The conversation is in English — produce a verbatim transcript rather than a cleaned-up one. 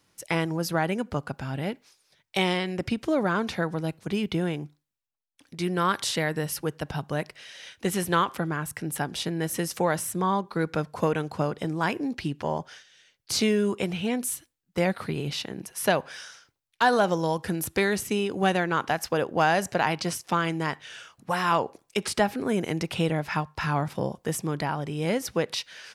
and was writing a book about it. And the people around her were like, what are you doing? Do not share this with the public. This is not for mass consumption. This is for a small group of quote unquote enlightened people to enhance their creations. So I love a little conspiracy, whether or not that's what it was, but I just find that, wow, it's definitely an indicator of how powerful this modality is, which